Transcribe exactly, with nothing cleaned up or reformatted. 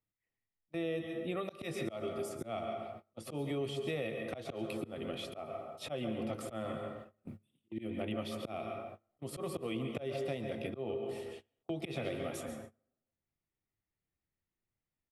で、いろんなケースがあるんですが、創業して会社が大きくなりました。社員もたくさんいるようになりました。もうそろそろ引退したいんだけど、後継者がいません。